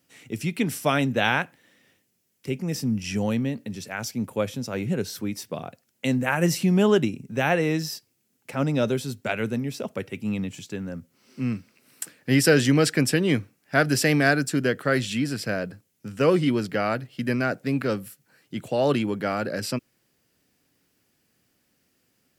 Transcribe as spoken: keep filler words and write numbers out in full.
If you can find that, taking this enjoyment and just asking questions, oh, you hit a sweet spot. And that is humility. That is counting others as better than yourself by taking an interest in them. Mm. And he says, you must continue. Have the same attitude that Christ Jesus had. Though he was God, he did not think of equality with God as something